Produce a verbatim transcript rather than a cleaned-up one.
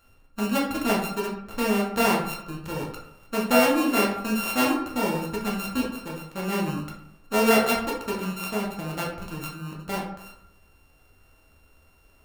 and represents the poor birds report, where bowling led from strong pause becomes speechless for a moment, or where effort begins to suffer without producing the best.